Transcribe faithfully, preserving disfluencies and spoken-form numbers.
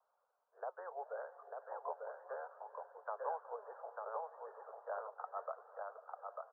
L'abbé Robert, l'abbé Robert, est un dangereux défenseur social à abattre.